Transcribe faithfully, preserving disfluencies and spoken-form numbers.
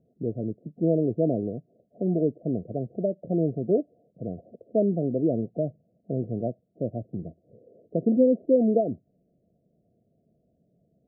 내 삶에 집중하는 것이야말로 행복을 찾는 가장 소박하면서도 가장 확실한 방법이 아닐까 하는 생각 해봤습니다. 자, 김태현의 시대음감